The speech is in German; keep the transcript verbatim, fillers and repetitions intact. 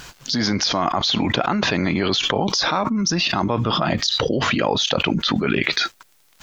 Sie sind zwar absolute Anfänger ihres Sports, haben sich aber bereits Profi-Ausstattung zugelegt.